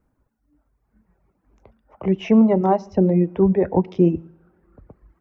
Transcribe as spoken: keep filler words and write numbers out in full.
включи мне настя на ютубе окей